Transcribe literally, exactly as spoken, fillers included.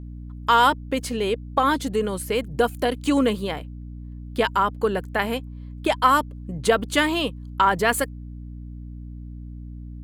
آپ پچھلے پانچ دنوں سے دفتر کیوں نہیں آئے؟ کیا آپ کو لگتا ہے کہ آپ جب چاہیں آ جا سکتے